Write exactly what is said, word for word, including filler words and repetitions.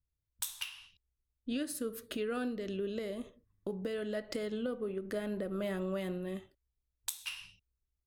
Yusuf Kironde Lule obedo latel lobo Uganda me angwen ne